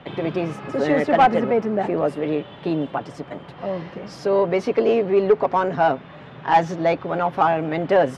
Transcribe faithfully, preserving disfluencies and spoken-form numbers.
activities. So she used to participate in that? She was very keen participant. Okay. So basically we look upon her as like one of our mentors.